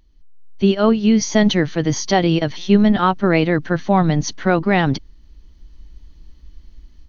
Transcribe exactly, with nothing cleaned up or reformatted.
The O U Center for the Study of Human Operator Performance programmed